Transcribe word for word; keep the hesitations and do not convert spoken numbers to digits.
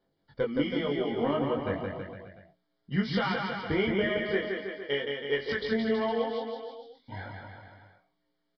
The media will run with that. You shot beanbags at, at, at sixteen-year-olds? Yeah.